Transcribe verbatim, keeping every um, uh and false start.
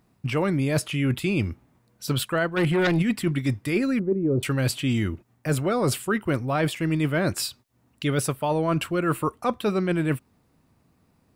Join the S G U team. Subscribe right here on YouTube to get daily videos from S G U, as well as frequent live streaming events. Give us a follow on Twitter for up-to-the-minute information.